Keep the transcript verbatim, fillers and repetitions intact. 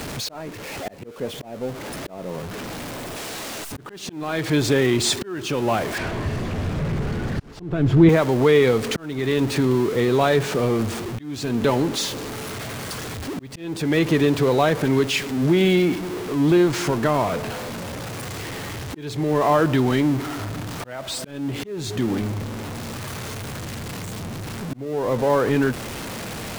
site at hillcrest bible dot org. The Christian life is a spiritual life. Sometimes we have a way of turning it into a life of do's and don'ts. We tend to make it into a life in which we live for God. It is more our doing, perhaps, than His doing. More of our inner